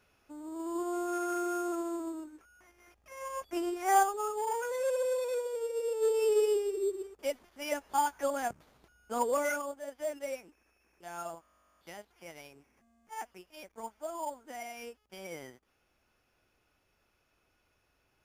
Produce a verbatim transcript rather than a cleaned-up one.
It's the apocalypse. The world is ending. No, just kidding. Happy April Fool's Day is